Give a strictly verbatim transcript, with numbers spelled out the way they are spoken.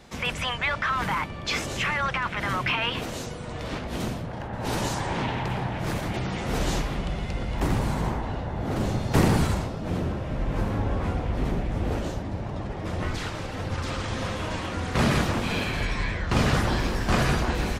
They've seen real combat. Just try to look out for them, okay?